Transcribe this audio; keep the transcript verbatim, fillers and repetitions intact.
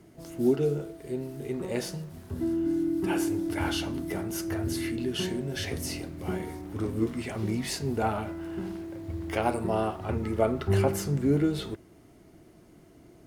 wurde in, in Essen, da sind da schon ganz, ganz viele schöne Schätzchen bei, wo du wirklich am liebsten da gerade mal an die Wand kratzen würdest.